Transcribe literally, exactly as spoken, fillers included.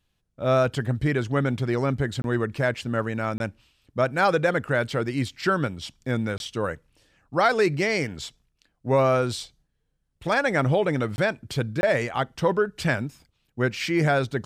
uh, to compete as women to the Olympics, and we would catch them every now and then. But now the Democrats are the East Germans in this story. Riley Gaines was planning on holding an event today, October tenth, which she has declared